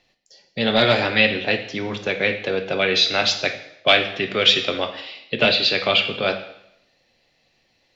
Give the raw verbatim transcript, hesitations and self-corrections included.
Meil on väga hea meel Läti juurtega ettevõtte valis Nasdaq Balti börsid oma edasise kasvu toet.